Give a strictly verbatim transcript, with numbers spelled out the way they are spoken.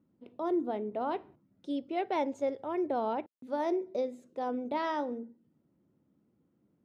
On one dot, keep your pencil on dot. one is come down.